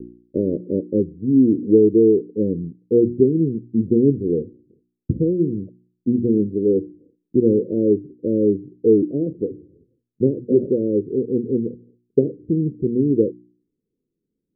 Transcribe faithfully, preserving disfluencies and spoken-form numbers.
uh, a, a view where they're um, ordaining evangelists, paying evangelists, you know, as as a office, not just as, and, and that seems to me that